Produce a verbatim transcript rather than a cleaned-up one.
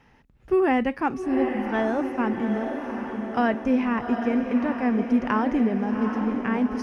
Puha, der kom sådan lidt vrede frem i mig. Og det har igen intet at gøre med dit eget dilemma, men det er min egen